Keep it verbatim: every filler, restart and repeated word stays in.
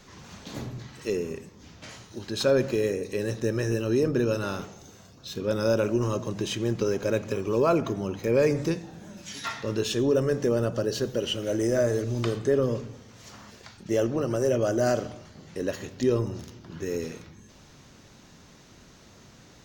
Eh, usted sabe que en este mes de noviembre van a, se van a dar algunos acontecimientos de carácter global, como el G veinte, donde seguramente van a aparecer personalidades del mundo entero de alguna manera avalar en la gestión de